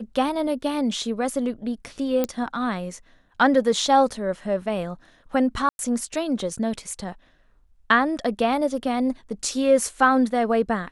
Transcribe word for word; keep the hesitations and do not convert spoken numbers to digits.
Again and again she resolutely cleared her eyes, under the shelter of her veil, when passing strangers noticed her, and again and again the tears found their way back,